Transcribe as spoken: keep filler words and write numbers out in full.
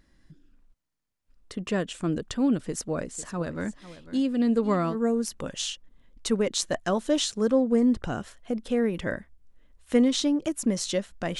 To judge from the tone of his voice, his however, voice, however, even in the world, rosebush, to which the elfish little wind puff had carried her, finishing its mischief by